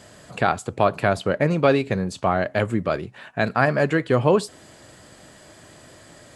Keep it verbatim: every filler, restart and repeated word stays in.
Cast, the podcast where anybody can inspire everybody. And I'm Edric, your host.